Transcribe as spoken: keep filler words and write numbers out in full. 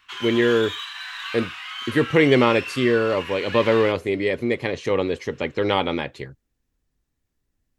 when you're and if you're putting them on a tier of like above everyone else in the N B A, I think they kind of showed on this trip like they're not on that tier.